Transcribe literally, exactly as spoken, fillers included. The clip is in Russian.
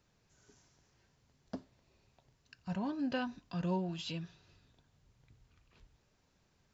ронда роузи